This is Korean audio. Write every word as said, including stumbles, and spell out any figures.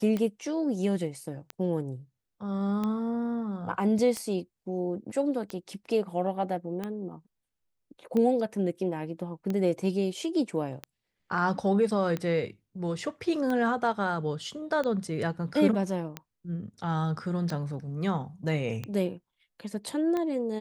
길게 쭉 이어져 있어요, 공원이. 막 아, 앉을 수 있고, 좀 더 이렇게 깊게 걸어가다 보면 막 공원 같은 느낌 나기도 하고. 근데 네, 되게 쉬기 좋아요. 아, 거기서 이제 뭐 쇼핑을 하다가 뭐 쉰다든지 약간 네, 그런, 맞아요. 음, 아, 그런 장소군요. 네. 네. 그래서 첫날에는